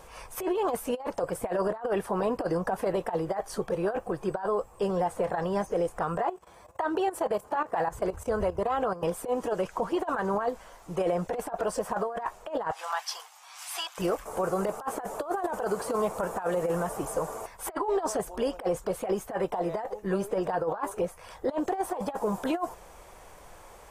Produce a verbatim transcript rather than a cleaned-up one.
Si bien es cierto que se ha logrado el fomento de un café de calidad superior cultivado en las serranías del Escambray, también se destaca la selección del grano en el centro de escogida manual de la empresa procesadora Eladio Machín, sitio por donde pasa toda la producción exportable del macizo. Según nos explica el especialista de calidad Luis Delgado Vázquez, la empresa ya cumplió